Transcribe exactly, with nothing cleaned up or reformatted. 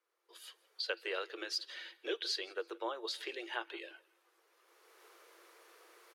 said the alchemist, noticing that the boy was feeling happier.